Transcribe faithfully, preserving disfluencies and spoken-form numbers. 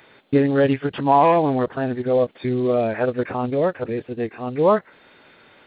getting ready for tomorrow, and we're planning to go up to uh, Head of the Condor, Cabeza de Condor,